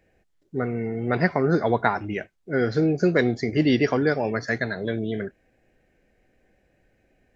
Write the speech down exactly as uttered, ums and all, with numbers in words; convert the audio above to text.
มันมันให้ความรู้สึกอวกาศดีอะเออซึ่งซึ่งเป็นสิ่งที่ดีที่เขาเลือกเอามาใช้กับหนังเรื่องนี้มัน